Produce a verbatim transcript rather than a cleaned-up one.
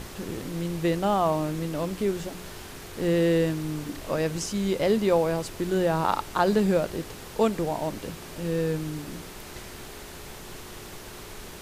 mine venner og mine omgivelser. Øh, og jeg vil sige, at alle de år, jeg har spillet, jeg har aldrig hørt et ondt ord om det. Øh,